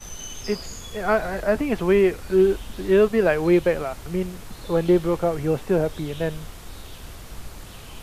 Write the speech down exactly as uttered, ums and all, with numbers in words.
it's I I think it's way it'll be like way back lah. I mean when they broke up he was still happy, and then